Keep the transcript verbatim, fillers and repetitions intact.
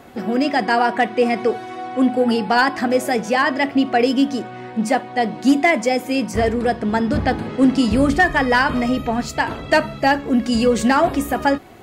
होने का दावा करते हैं तो उनको ये बात हमेशा याद रखनी पड़ेगी कि जब तक गीता जैसे जरूरतमंदों तक उनकी योजना का लाभ नहीं पहुंचता, तब तक उनकी योजनाओं की सफलता